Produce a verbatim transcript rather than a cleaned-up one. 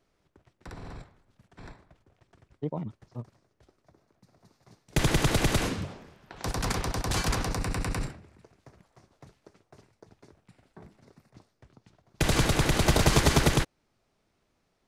Tiếp quá mà. Sao?